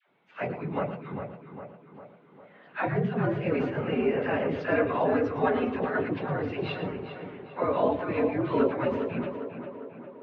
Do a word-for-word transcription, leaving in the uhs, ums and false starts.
Like we want, we want, we want, we want. I heard someone say recently that instead of always wanting the perfect conversation, or all three of you bullet points,